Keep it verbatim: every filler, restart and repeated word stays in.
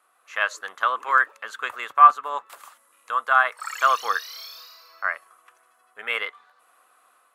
Chest, then teleport as quickly as possible. Don't die. Teleport. Alright. We made it.